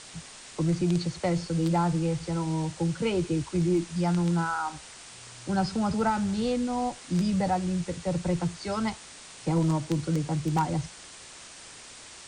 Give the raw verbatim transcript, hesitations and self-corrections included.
come si dice spesso, dei dati che siano concreti e quindi diano una, una sfumatura meno libera all'interpretazione, che è uno appunto dei tanti bias